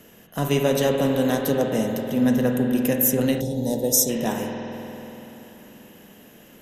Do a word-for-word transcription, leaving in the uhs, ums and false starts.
Aveva già abbandonato la band prima della pubblicazione di Never Say Die.